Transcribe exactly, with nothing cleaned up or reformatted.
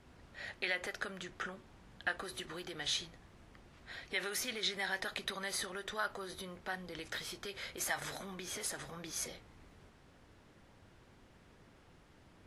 et la tête comme du plomb à cause du bruit des machines. Il y avait aussi les générateurs qui tournaient sur le toit à cause d'une panne d'électricité, et ça vrombissait, ça vrombissait.